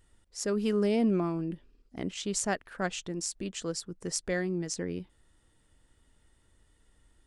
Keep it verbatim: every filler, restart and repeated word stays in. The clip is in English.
So he lay and moaned, and she sat crushed and speechless with despairing misery.